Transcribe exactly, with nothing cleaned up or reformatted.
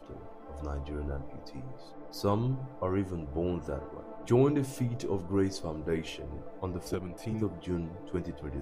of Nigerian amputees. Some are even born that way. Join the Feet of Grace Foundation on the seventeenth of June twenty twenty-three